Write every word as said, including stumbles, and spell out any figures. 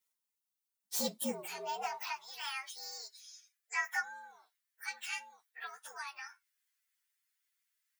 คิดถึงคำแนะนำครั้งที่แล้วที่เราต้องค่อนข้างรู้ตัวเนาะ